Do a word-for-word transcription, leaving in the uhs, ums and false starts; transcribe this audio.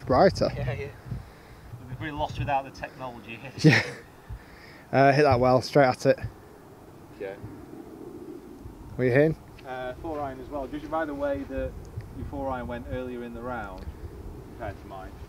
brighter. Yeah, yeah. We'd be really lost without the technology. Yeah. Uh, hit that well, straight at it. Yeah. What are you hitting? Uh, four iron as well. Judging by the way that your four iron went earlier in the round compared to mine,